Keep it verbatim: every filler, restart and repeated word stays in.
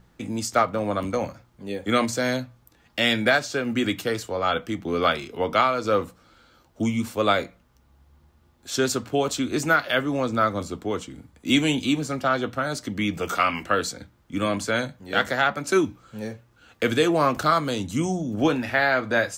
make me stop doing what I'm doing. Yeah. You know what I'm saying? And that shouldn't be the case for a lot of people. Like, regardless of who you feel like should support you, it's not, everyone's not going to support you. Even even sometimes your parents could be the common person. You know what I'm saying? Yeah. That could happen too. Yeah. If they weren't common, you wouldn't have that